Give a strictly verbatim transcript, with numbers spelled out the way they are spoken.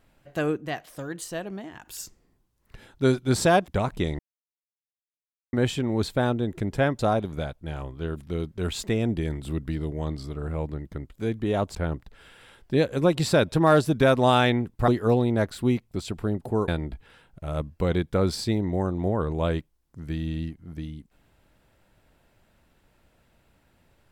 th- that third set of maps. The the sad ducking mission was found in contempt side of that now. Their the their stand-ins would be the ones that are held in contempt. They'd be out contempt. The, like you said, tomorrow's the deadline. Probably early next week, the Supreme Court end. Uh, but it does seem more and more like the the